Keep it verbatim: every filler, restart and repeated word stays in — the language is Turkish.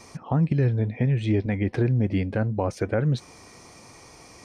hangilerinin henüz yerine getirilmediğinden bahseder misin?